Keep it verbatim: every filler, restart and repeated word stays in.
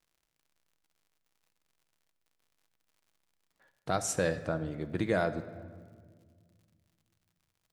Tá certo, amiga. Obrigado.